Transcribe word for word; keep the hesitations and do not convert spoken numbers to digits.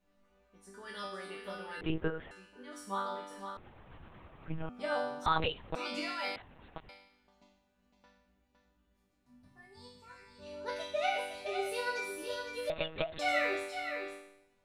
It's going operated on reboot. No small, it's small. Yo, Zombie, what are you doing? Look at this! It's still on the ceiling. You can pictures!